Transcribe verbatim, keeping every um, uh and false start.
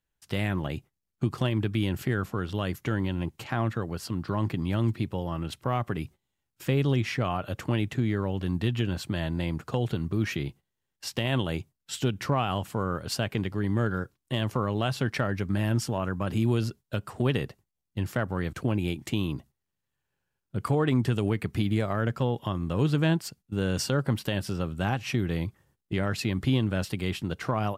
Stanley, who claimed to be in fear for his life during an encounter with some drunken young people on his property, fatally shot a twenty-two-year-old Indigenous man named Colton Boushie. Stanley stood trial for a second-degree murder and for a lesser charge of manslaughter, but he was acquitted in February of twenty eighteen. According to the Wikipedia article on those events, the circumstances of that shooting, the R C M P investigation, the trial,